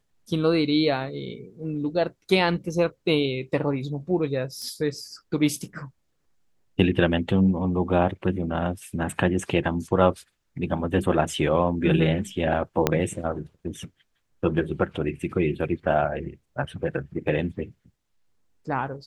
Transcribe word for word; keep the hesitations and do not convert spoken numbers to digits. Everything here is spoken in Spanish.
¿Quién lo diría? Eh, un lugar que antes era de terrorismo puro, ya es, es turístico. Y literalmente un, un lugar, pues de unas, unas calles que eran pura, digamos, desolación, Ujú. violencia, pobreza, pues, volvió súper turístico y eso ahorita eh, está súper diferente. Claro,